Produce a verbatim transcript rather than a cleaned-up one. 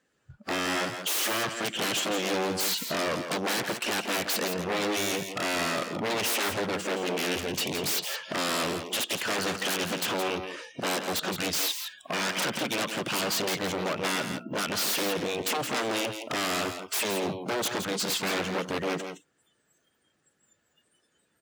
Uh, strong free cash flow yields, um, a lack of capex, and really, uh, really shareholder-friendly management teams, um, just because of kind of the tone that those companies are picking up for policymakers and whatnot, not necessarily being too friendly uh, to those companies as far as what they're doing.